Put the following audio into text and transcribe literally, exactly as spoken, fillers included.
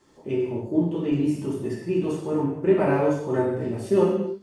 El conjunto de ilícitos descritos fueron preparados con antelación